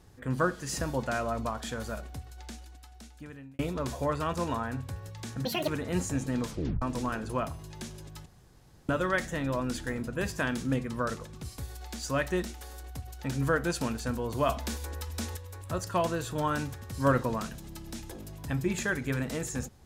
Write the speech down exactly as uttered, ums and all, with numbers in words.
Convert to symbol dialog box shows up. Give it a name of horizontal line, and be sure to give it an instance name of horizontal line as well. Another rectangle on the screen, but this time make it vertical. Select it, and convert this one to symbol as well. Let's call this one vertical line. And be sure to give it an instance